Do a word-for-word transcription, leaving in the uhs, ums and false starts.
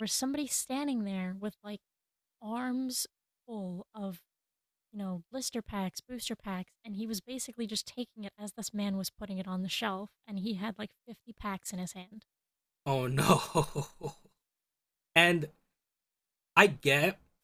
was somebody standing there with like arms full of, you know, blister packs, booster packs, and he was basically just taking it as this man was putting it on the shelf, and he had like fifty packs in his hand. Oh no. And I get